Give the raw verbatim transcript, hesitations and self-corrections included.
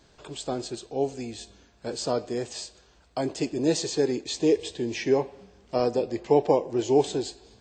circumstances of these uh, sad deaths and take the necessary steps to ensure uh, that the proper resources